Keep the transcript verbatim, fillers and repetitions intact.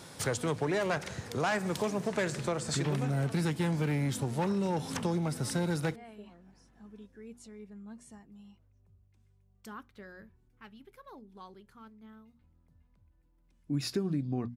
Ευχαριστούμε πολύ, αλλά live με κόσμο, πού παίζετε τώρα στα σύντομα? Λοιπόν, τρεις Δεκέμβρη στο Βόλο, οκτώ είμαστε Σέρες, δέκα... Doctor, have you become a lolicon now? We still need more